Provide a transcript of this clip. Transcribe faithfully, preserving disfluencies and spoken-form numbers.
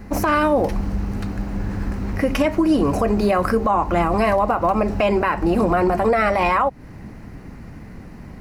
เศร้าคือแค่ผู้หญิงคนเดียวคือบอกแล้วไงว่าแบบว่ามันเป็นแบบนี้ของมันมาตั้งนานแล้ว